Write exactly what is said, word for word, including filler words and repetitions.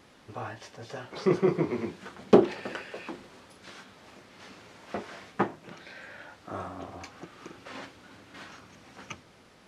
Basta, tá?